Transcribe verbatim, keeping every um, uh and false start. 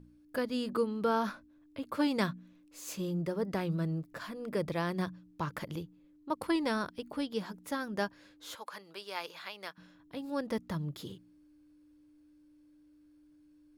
ꯀꯔꯤꯒꯨꯝꯕ ꯑꯩꯈꯣꯏꯅ ꯁꯦꯡꯗꯕ ꯗꯥꯏꯃꯟ ꯈꯟꯒꯗ꯭ꯔꯥꯅ ꯄꯥꯈꯠꯂꯤ꯫ ꯃꯈꯣꯏꯅ ꯑꯩꯈꯣꯏꯒꯤ ꯍꯛꯆꯥꯡꯗ ꯁꯣꯛꯍꯟꯕ ꯌꯥꯏ ꯍꯥꯏꯅ ꯑꯩꯉꯣꯟꯗ ꯇꯝꯈꯤ꯫